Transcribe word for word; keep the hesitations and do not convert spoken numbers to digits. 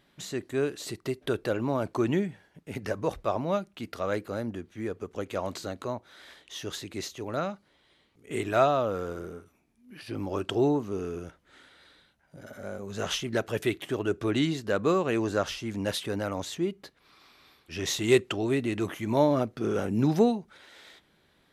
C'est que c'était totalement inconnu, et d'abord par moi, qui travaille quand même depuis à peu près quarante-cinq ans sur ces questions-là. Et là, euh, je me retrouve euh, euh, aux archives de la préfecture de police d'abord, et aux archives nationales ensuite. J'essayais de trouver des documents un peu nouveaux.